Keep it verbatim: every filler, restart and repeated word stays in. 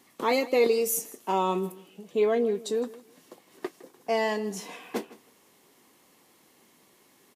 Hi, Atelis, um, here on YouTube. And